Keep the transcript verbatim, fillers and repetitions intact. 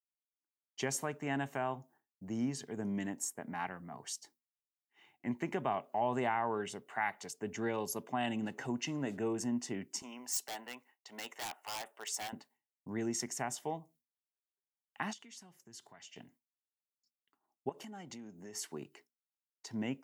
Just like the N F L, these are the minutes that matter most. And think about all the hours of practice, the drills, the planning, and the coaching that goes into team spending to make that five percent really successful. Ask yourself this question. What can I do this week to make